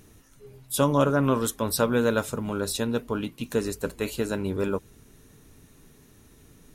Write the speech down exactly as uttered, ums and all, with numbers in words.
Son órganos responsables de la formulación de políticas y estrategias a nivel local.